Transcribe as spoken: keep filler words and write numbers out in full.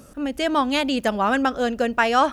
ทำไมเจ๊มองแง่ดีจังวะมันบังเอิญเกินไปอ๋อ